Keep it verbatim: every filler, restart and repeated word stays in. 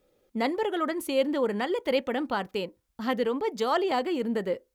நண்பர்களுடன் சேர்ந்து ஒரு நல்ல திரைப்படம் பார்த்தேன். அது ரொம்ப ஜாலியாக இருந்தது.